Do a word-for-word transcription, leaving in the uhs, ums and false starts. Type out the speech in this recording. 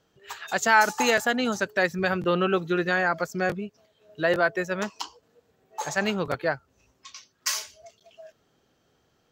अच्छा आरती, ऐसा नहीं हो सकता इसमें हम दोनों लोग जुड़ जाएं आपस में अभी लाइव आते समय? ऐसा नहीं होगा क्या?